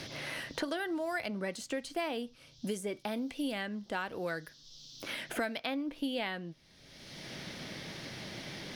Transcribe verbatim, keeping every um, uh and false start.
To learn more and register today, visit n p m dot org. From N P M,